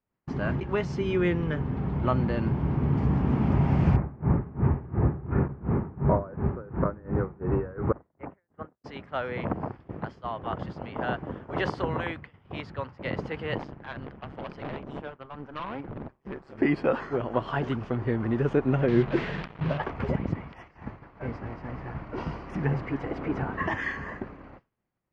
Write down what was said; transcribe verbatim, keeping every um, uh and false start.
We'll see you in London. Oh, it's so funny in your video. Yeah, Kieran's gone to see Chloe at Starbucks just to meet her. We just saw Luke, he's gone to get his tickets, and I thought I need to show the London Eye. It's Peter. We're, we're hiding from him and he doesn't know. See, there's Peter, it's Peter.